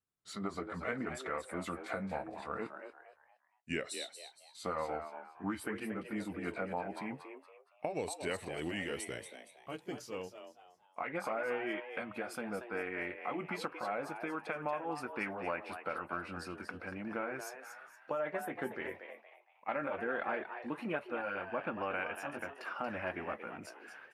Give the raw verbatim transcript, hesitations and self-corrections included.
So the companion scouts, those are ten models, right? Yes. So, are we thinking that these will be a ten model team? Almost definitely. What do you guys think? I think so. I guess I am guessing that they... I would be surprised if they were ten models, if they were like just better versions of the Compendium guys. But I guess they could be. I don't know. They're I looking at the weapon loadout, it sounds like a ton of heavy weapons.